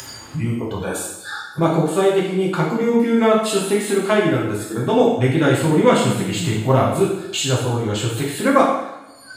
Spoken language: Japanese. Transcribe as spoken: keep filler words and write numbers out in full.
ということです。まあ、国際的に閣僚級が出席する会議なんですけれども、歴代総理は出席しておらず、岸田総理が出席すれば、